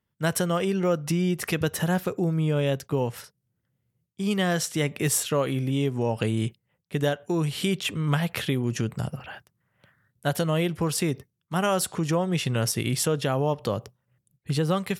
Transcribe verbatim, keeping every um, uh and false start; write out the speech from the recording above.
نتانائیل را دید که به طرف او می آید گفت این است یک اسرائیلی واقعی که در او هیچ مکری وجود ندارد. نتانائیل پرسید مرا از کجا می شناسی؟ عیسی جواب داد پیش از آن که